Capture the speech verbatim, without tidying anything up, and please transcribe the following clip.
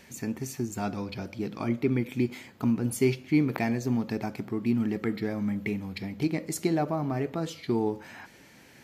Synthesis ज़्यादा हो जाती है। तो अल्टीमेटली कंपनसेटरी मैकेनिज्म होता है ताकि प्रोटीन और लिपिड जो है वो मेंटेन हो जाए, ठीक है। इसके अलावा हमारे पास जो